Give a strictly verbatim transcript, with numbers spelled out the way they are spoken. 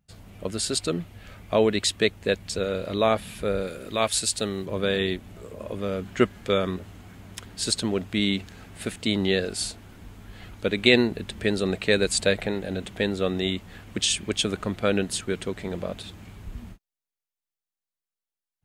of the system. I would expect that uh, a life uh, life system of a of a drip um, system would be fifteen years. But again, it depends on the care that's taken, and it depends on the which which of the components we're talking about.